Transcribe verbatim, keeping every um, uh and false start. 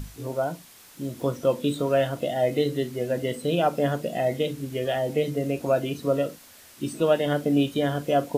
होगा post office होगा, यहाँ पे एड्रेस दे दीजिएगा। जैसे ही आप यहाँ पे एड्रेस दीजिएगा, एड्रेस देने के बाद इस वाले इसके बाद यहाँ पे नीचे यहाँ पे आपको